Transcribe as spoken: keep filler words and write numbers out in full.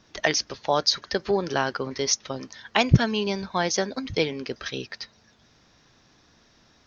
als bevorzugte Wohnlage und ist von Einfamilienhäusern und Villen geprägt.